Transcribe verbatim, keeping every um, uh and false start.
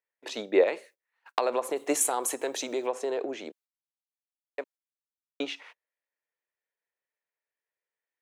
příběh, ale vlastně ty sám si ten příběh vlastně neužíváš.